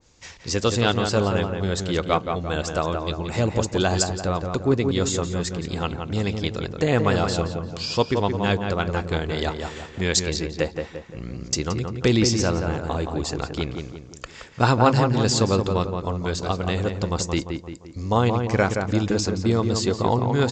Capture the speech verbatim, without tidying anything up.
Niin se tosiaan on sellainen myöskin, joka mun mielestä on niin kuin helposti lähestyttävä, mutta kuitenkin jos on myöskin ihan mielenkiintoinen teema ja se on sopivan näyttävän näköinen ja myöskin sitten mm, siinä on niin pelisisällä aikuisenakin. Vähän vanhemmille soveltuva on myös aivan ehdottomasti Minecraft Builders and Biomes, joka on myös